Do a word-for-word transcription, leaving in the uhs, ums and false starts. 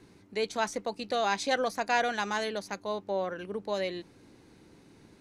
De hecho, hace poquito, ayer lo sacaron, la madre lo sacó por el grupo del...